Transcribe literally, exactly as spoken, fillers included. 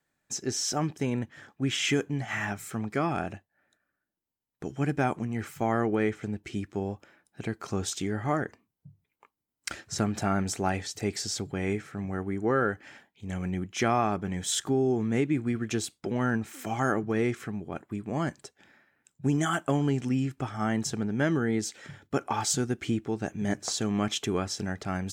is something we shouldn't have from God. But what about when you're far away from the people that are close to your heart? Sometimes life takes us away from where we were, you know, a new job, a new school. Maybe we were just born far away from what we want. We not only leave behind some of the memories, but also the people that meant so much to us in our times